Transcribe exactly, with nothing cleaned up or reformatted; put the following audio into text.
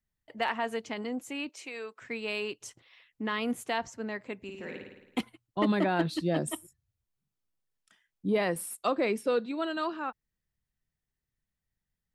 that has a tendency to create nine steps when there could be three. Oh my gosh. Yes. Yes. Okay. So do you want to know how